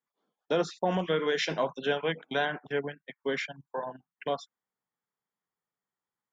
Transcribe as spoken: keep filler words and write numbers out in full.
There is a formal derivation of the generic Langevin equation from class.